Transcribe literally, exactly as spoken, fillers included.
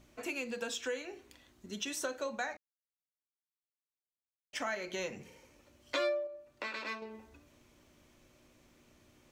Take into the string. Did you circle back? Try again.